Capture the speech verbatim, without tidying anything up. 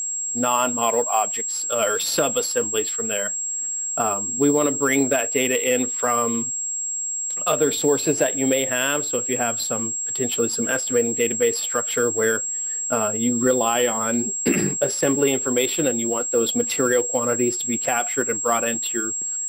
non-modeled objects uh, or sub-assemblies from there. Um, we want to bring that data in from other sources that you may have. So if you have some potentially some estimating database structure where uh, you rely on assembly information and you want those material quantities to be captured and brought into your